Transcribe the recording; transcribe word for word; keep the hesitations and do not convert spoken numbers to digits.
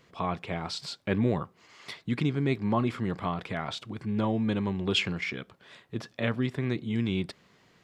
podcasts, and more. You can even make money from your podcast with no minimum listenership. It's everything that you need